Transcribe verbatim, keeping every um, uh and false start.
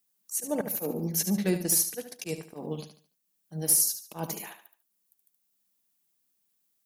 Similar folds include the split gatefold and the spadia.